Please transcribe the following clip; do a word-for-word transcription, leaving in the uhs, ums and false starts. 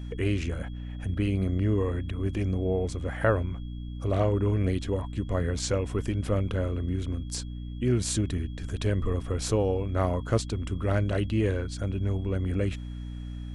Asia, and being immured within the walls of a harem, allowed only to occupy herself with infantile amusements, ill-suited to the temper of her soul, now accustomed to grand ideas and a noble emulation.